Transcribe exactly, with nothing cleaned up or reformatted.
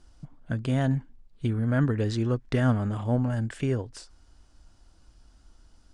Again, he remembered as he looked down on the homeland fields.